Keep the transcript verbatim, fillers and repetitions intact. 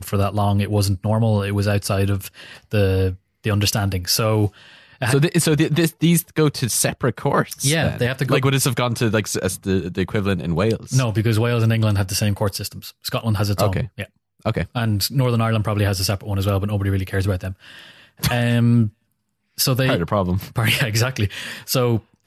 for that long. It wasn't normal. It was outside of the the understanding. So So, the, so the, this, these go to separate courts. Yeah, then. They have to go. Like, would this have gone to like as the, the equivalent in Wales? No, because Wales and England have the same court systems. Scotland has its okay. own. Yeah, okay. And Northern Ireland probably has a separate one as well, but nobody really cares about them. Um, so they part of the problem. Part, yeah, exactly. So